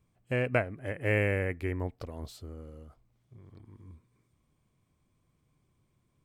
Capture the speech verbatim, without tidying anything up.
Eh, beh, è, è Game of Thrones.